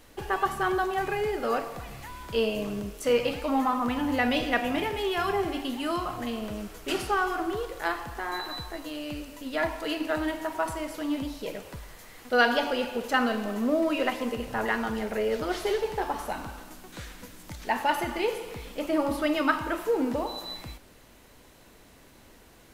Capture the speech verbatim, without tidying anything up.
¿Qué está pasando a mi alrededor? Eh, se, es como más o menos la, me, la primera media hora desde que yo eh, empiezo a dormir hasta, hasta que, que ya estoy entrando en esta fase de sueño ligero. Todavía estoy escuchando el murmullo, la gente que está hablando a mi alrededor, sé lo que está pasando. La fase tres, este es un sueño más profundo.